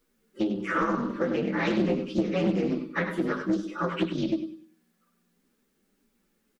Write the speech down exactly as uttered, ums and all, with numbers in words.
Den Traum von den eigenen vier Wänden hat sie noch nicht aufgegeben.